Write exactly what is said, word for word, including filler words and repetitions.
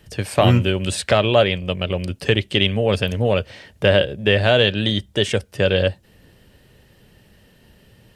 Hur fan mm. du, om du skallar in dem eller om du trycker in mål sen i målet. Det, det här är lite köttigare